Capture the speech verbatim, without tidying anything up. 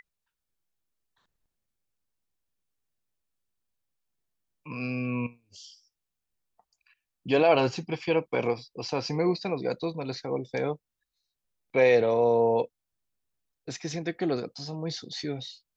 Mm, yo la verdad sí prefiero perros. O sea, sí me gustan los gatos, no les hago el feo, pero es que siento que los gatos son muy sucios.